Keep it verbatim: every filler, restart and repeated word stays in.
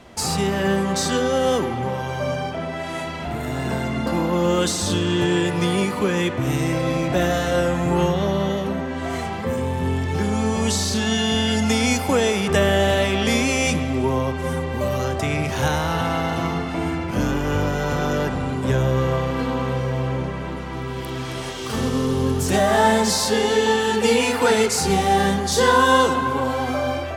牵着我，难过时你会陪伴我，迷路时你会带领我，我的好朋友。孤单时你会牵着我。